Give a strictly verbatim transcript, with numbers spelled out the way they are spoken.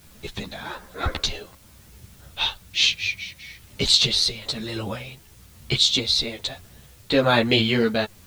you've been uh, up to? Oh, shh, shh, shh. It's just Santa, Lil Wayne. It's just Santa. Don't mind me, you're about...